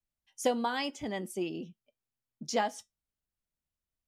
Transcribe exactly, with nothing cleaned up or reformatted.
So my tendency, just